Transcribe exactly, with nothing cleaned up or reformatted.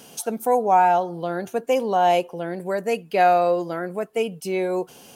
them for a while, learned what they like, learned where they go, learned what they do,